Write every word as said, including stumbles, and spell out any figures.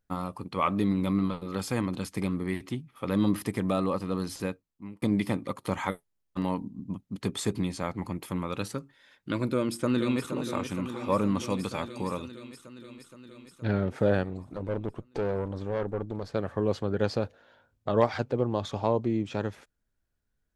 آه كنت بعدي من جنب المدرسة، هي مدرستي جنب بيتي، فدايما بفتكر بقى الوقت ده بالذات. ممكن دي كانت أكتر حاجة أنا بتبسطني ساعة ما كنت في المدرسة. أنا كنت بقى مستني اليوم يخلص عشان حوار النشاط بتاع الكورة ده. آه، فاهم. انا برضو كنت وانا صغير برضو مثلا اخلص مدرسة، اروح اتقابل مع صحابي، مش عارف